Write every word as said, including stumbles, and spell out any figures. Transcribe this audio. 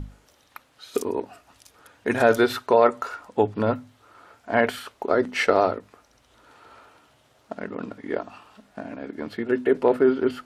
So it has this cork opener and it's quite sharp. I don't know, yeah. And as you can see, the tip of it is